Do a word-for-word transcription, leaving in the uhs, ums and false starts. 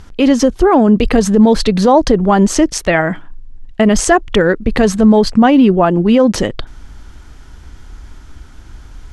It is a throne because the most exalted one sits there, and a scepter because the most mighty one wields it.